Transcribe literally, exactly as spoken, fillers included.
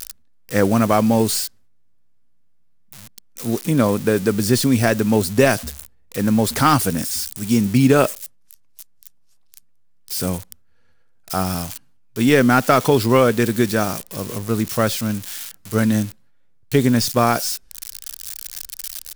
at one of our most, you know, the, the position we had the most depth and the most confidence. We're getting beat up. So, uh, but yeah, man, I thought Coach Rudd did a good job of, of really pressuring Brennan, picking his spots.